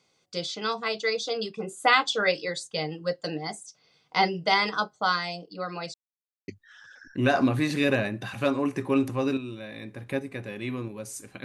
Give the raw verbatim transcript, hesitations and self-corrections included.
additional hydration, you can saturate your skin with the mist and then apply your moisturizer. لا مفيش غيرها، انت حرفيا قلت كل انت فاضل انتركاتيكا تقريبا وبس.